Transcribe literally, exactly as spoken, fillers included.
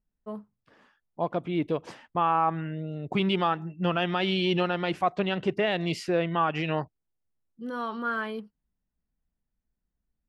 Ho capito. Ma mh, quindi ma non hai mai, non hai mai fatto neanche tennis, immagino. No, mai.